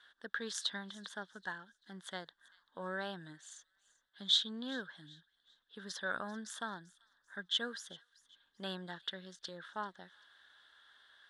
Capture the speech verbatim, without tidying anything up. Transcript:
The priest turned himself about and said, Oremus, and she knew him. He was her own son, her Joseph, named after his dear father.